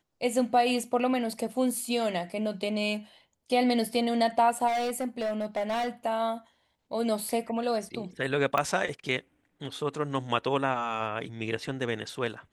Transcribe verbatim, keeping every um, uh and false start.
Es un país por lo menos que funciona, que no tiene, que al menos tiene una tasa de desempleo no tan alta, o no sé cómo lo ves ¿sí? tú. ¿Sabes lo que pasa? Es que nosotros nos mató la inmigración de Venezuela.